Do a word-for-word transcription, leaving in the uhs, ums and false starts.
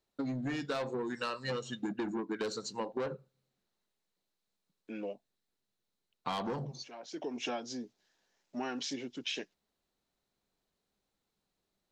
arrivé d'avoir une amie ensuite de développer des sentiments pour elle? Non. Ah bon? C'est comme tu as dit. Moi, même si je te check.